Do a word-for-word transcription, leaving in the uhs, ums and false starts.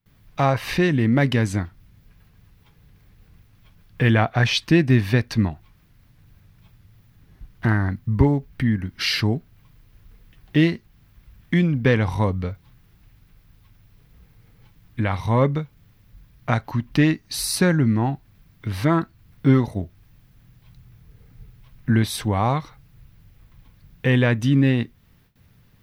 A fait les magasins. Elle a acheté des vêtements. Un beau pull chaud et une belle robe. La robe a coûté seulement vingt euros. Le soir, elle a dîné